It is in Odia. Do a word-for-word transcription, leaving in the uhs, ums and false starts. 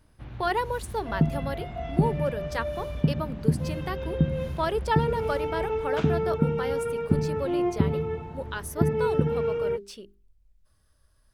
ପରାମର୍ଶ ମାଧ୍ୟମରେ ମୁଁ ମୋର ଚାପ ଏବଂ ଦୁଶ୍ଚିନ୍ତାକୁ ପରିଚାଳନା କରିବାର ଫଳପ୍ରଦ ଉପାୟ ଶିଖୁଛି ବୋଲି ଜାଣି ମୁଁ ଆଶ୍ୱସ୍ତ ଅନୁଭବ କରୁଛି।